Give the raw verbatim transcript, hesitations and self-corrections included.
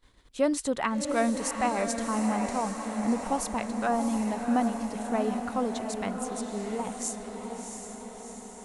She understood Anne's growing despair as time went on, and the prospect of earning enough money to defray her college expenses grew less.